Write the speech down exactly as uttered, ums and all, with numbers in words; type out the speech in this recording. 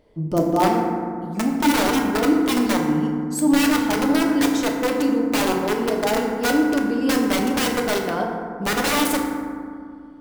ಬಬ್ಬಾ, ಯುಪಿಯ ಒಂದು ತಿಂಗಳಲ್ಲಿ ಸುಮಾರು ಹದಿಮೂರು ಲಕ್ಷ ಕೋಟಿ ರೂಪಾಯಿ ಮೌಲ್ಯದ ಎಂಟು ಬಿಲಿಯನ್ ವಹಿವಾಟುಗಳನ್ನ ನಿರ್ವಹಿಸ